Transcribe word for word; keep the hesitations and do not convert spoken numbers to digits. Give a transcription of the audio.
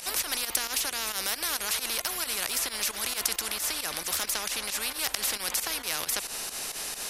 ثمانية عشر عاما عن رحيل أول رئيس للجمهورية التونسية منذ خمسة وعشرين جويلية ألف وتسعمائة وسبعة